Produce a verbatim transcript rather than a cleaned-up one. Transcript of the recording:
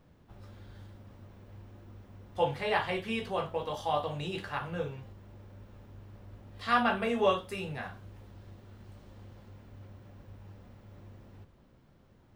ผมแค่อยากให้พี่ทวนโปรโตคอลตรงนี้อีกครั้งหนึ่งถ้ามันไม่เวิร์กจริงอ่ะ